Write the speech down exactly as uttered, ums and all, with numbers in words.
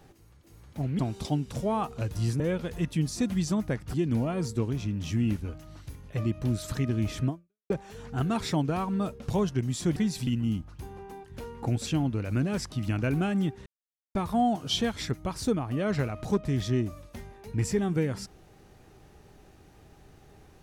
En mille neuf cent trente-trois, Disney est une séduisante actrice viennoise d'origine juive. Elle épouse Friedrich Mandl, un marchand d'armes proche de Mussolini. Conscient de la menace qui vient d'Allemagne, les parents cherchent par ce mariage à la protéger. Mais c'est l'inverse.